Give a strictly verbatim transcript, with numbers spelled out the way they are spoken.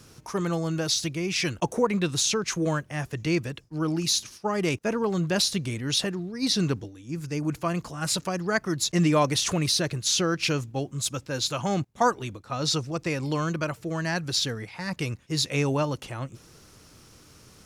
criminal investigation. According to the search warrant affidavit released Friday, federal investigators had reason to believe they would find classified records in the August twenty-second search of Bolton's Bethesda home, partly because of what they had learned about a foreign adversary hacking his A O L account.